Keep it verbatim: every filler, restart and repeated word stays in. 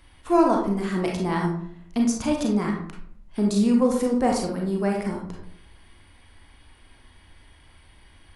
Crawl up in the hammock now and take a nap, and you will feel better when you wake up.